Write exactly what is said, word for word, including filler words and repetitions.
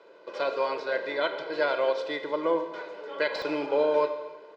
ਦਵਾਨ society ਅੱਠ ਹਜ਼ਾਰ ਔਰ ਸਟਰੀਟ ਵੱਲੋਂ ਟੈਕਸ ਨੂੰ ਬਹੁਤ